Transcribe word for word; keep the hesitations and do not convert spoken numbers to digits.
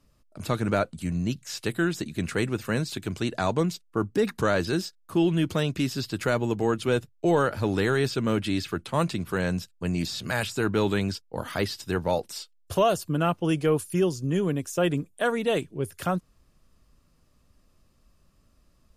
I'm talking about unique stickers that you can trade with friends to complete albums for big prizes, cool new playing pieces to travel the boards with, or hilarious emojis for taunting friends when you smash their buildings or heist their vaults. Plus, Monopoly Go feels new and exciting every day with content.